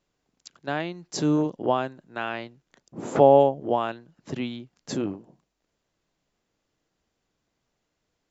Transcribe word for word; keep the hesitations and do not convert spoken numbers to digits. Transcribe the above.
nine two one nine four one three two